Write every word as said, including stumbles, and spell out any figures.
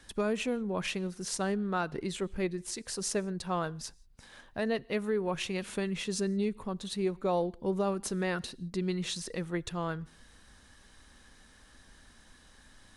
Exposure and washing of the same mud is repeated six or seven times, and at every washing it furnishes a new quantity of gold, although its amount diminishes every time.